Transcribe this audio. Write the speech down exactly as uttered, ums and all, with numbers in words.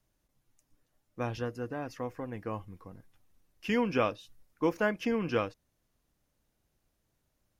وحشت‌زده اطراف را نگاه می‌کند. کی اونجاست؟ گفتم کی اونجاست؟